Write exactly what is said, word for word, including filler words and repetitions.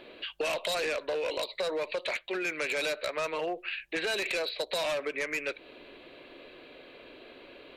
وأعطائه الضوء الأخضر وفتح كل المجالات أمامه. لذلك استطاع بنيامين